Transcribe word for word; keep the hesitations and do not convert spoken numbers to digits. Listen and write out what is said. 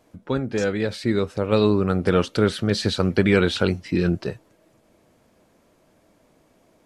El puente había sido cerrado durante los tres meses anteriores al incidente.